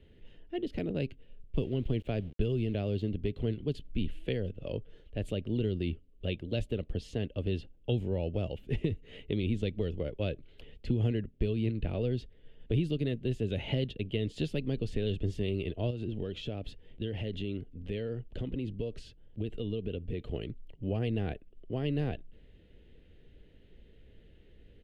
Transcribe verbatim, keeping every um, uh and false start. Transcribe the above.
I just kind of like put one point five billion dollars into Bitcoin. Let's be fair, though. That's like literally like less than a percent of his overall wealth. I mean, he's like worth what, what, two hundred billion dollars? But he's looking at this as a hedge against, just like Michael Saylor's been saying in all of his workshops, they're hedging their company's books with a little bit of Bitcoin. Why not? Why not?